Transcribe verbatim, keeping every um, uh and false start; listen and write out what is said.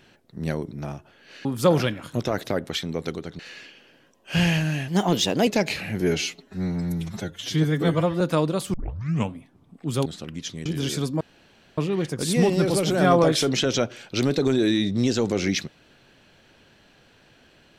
miał na... W założeniach. No tak, tak, właśnie dlatego tak... No Odrze, no i tak, wiesz... Tak, Czyli tak, tak naprawdę ta Odra służy Uzał... nostalgicznie. Że się rozmarzyłeś, tak nie, smutny, posmutniałeś. No tak, myślę, że, że my tego nie zauważyliśmy.